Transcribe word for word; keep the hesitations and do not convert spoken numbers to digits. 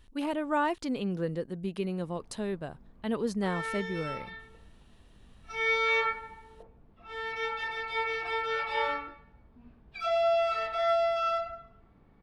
We had arrived in England at the beginning of October, and it was now February.